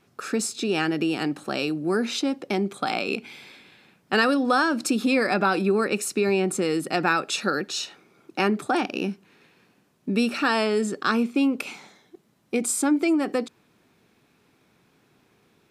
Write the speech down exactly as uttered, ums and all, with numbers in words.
Christianity and play, worship and play. And I would love to hear about your experiences about church and play, because I think it's something that the